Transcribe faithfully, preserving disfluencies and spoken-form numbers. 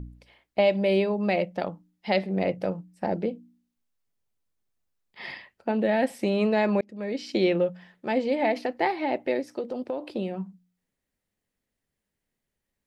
É meio metal, heavy metal, sabe? Quando é assim, não é muito meu estilo. Mas de resto, até rap eu escuto um pouquinho.